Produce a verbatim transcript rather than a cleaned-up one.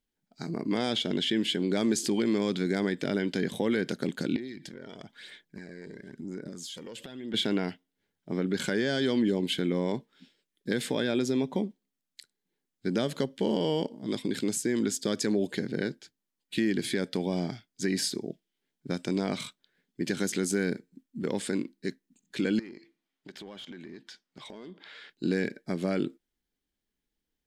ממש, האנשים שהם גם מסורים מאוד, וגם הייתה להם את היכולת הכלכלית, וה... אז שלוש פעמים בשנה, אבל בחיי היום יום שלו, איפה היה לזה מקום? ודווקא פה אנחנו נכנסים לסיטואציה מורכבת, כי לפי התורה זה איסור, והתנ"ך מתייחס לזה באופן כללי, בצורה שלילית, נכון? אבל